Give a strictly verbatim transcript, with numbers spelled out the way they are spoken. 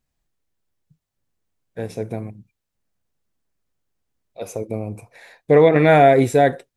Exactamente, exactamente. Pero bueno, nada, Isaac.